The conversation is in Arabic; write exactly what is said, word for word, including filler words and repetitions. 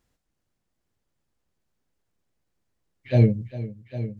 ايوه، ايوه، ايوه.